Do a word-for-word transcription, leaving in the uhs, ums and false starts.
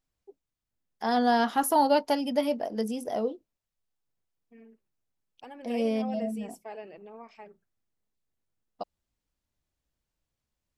انا حاسه موضوع التلج ده هيبقى لذيذ قوي. مم. انا من رأيي ان هو لذيذ إيه... فعلا، لان هو حلو.